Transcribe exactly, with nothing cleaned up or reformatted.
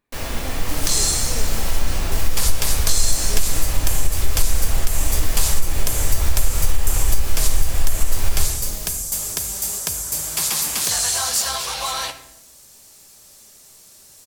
Lebanon's number one.